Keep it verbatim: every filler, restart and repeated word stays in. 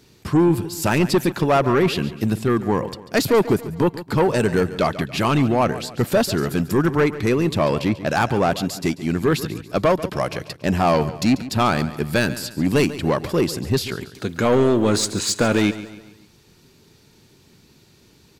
Prove scientific collaboration in the third world. I spoke with book co-editor Doctor Johnny Waters, professor of invertebrate paleontology at Appalachian State University, about the project and how deep time events relate to our place in history. The goal was to study